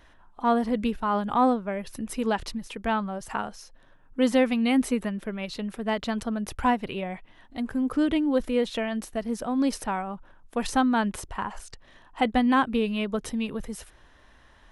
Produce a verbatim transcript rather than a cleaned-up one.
all that had befallen Oliver since he left Mister Brownlow's house, reserving Nancy's information for that gentleman's private ear, and concluding with the assurance that his only sorrow, for some months past, had been not being able to meet with his